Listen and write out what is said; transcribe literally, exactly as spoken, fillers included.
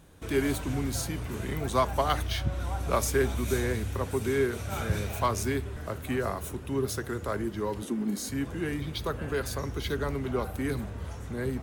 interesse do município em usar parte da sede do D R para poder é, fazer aqui a futura Secretaria de Obras do município, e aí a gente está conversando para chegar no melhor termo, né, e